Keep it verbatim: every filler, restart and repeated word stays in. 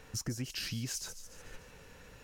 ins Gesicht schießt.